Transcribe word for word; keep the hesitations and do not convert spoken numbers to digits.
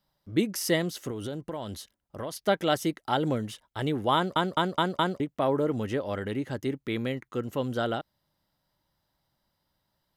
Big Sam's frozen prawns, रोस्ता classic almonds आनी one आन powder म्हजे ऑर्डरी खातीर पेमेंट कन्फर्म जाला ?